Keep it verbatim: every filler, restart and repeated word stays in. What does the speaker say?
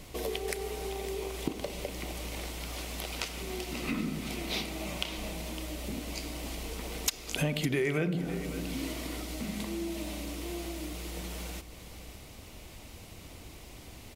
Thank you, David. Thank you, David.